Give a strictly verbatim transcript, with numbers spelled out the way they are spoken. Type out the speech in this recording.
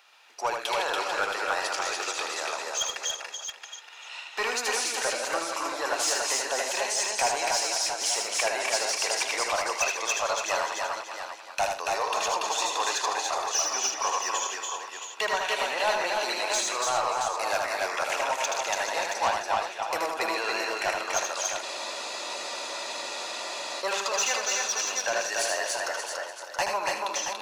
Cualquiera de los grandes maestros de la historia de la música. Pero esta cifra no incluye las setenta y tres cadencias y semicadencias que escribió para proyectos para piano, tanto de otros compositores como los suyos propios, tema generalmente inexplorados en la bibliografía mozartiana y actual. Hemos venido de dedicarnos a los casos. En los conciertos instrumentales de esa época hay momentos